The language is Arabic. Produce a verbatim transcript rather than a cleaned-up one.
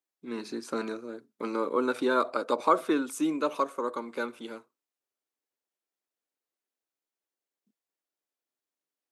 ماشي ثانية طيب قلنا قلنا فيها طب حرف السين ده الحرف رقم كام فيها؟